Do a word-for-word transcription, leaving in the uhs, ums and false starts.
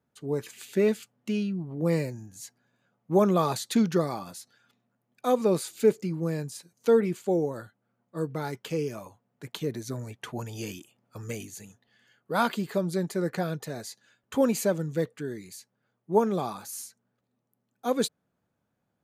with fifty wins, one loss, two draws. Of those fifty wins, thirty-four are by K O. The kid is only twenty-eight. Amazing. Rocky comes into the contest, twenty-seven victories, one loss. Of his